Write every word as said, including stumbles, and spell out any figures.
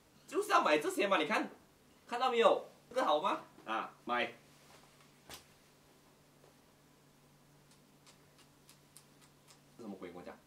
就是要买这些嘛，你看，看到没有？这个好吗？啊，买。什么鬼？跟我讲。